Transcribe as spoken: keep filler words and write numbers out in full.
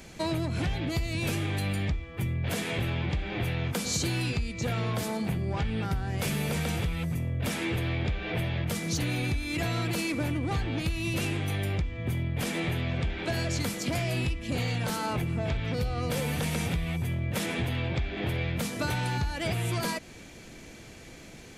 Oh, honey, she don't want mine. She don't even want me, but she's taking off her clothes. But it's like